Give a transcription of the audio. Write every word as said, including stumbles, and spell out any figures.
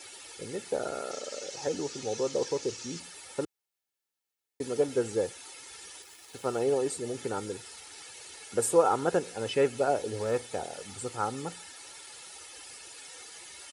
ان انت حلو في الموضوع ده وشاطر فيه، خلي المجال ده ازاي، شوف انا ايه ناقصني ممكن اعمله. بس هو عامه انا شايف بقى الهوايات ك- بصفه عامه